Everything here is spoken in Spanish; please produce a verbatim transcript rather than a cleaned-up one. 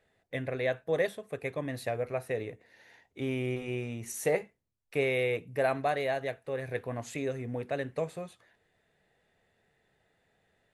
En realidad por eso fue que comencé a ver la serie. Y sé que gran variedad de actores reconocidos y muy talentosos